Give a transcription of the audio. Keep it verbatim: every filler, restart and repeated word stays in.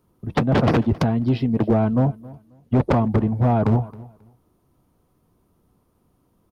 Burkina Faso gitangije imirwano yo kwambura intwaro